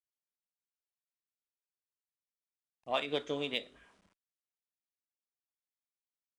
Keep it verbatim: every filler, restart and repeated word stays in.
好，一个中一点。